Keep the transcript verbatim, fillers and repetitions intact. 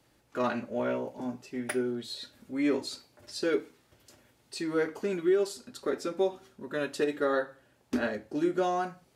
gotten oil onto those wheels. So to uh, clean the wheels, it's quite simple. We're going to take our uh, glue gun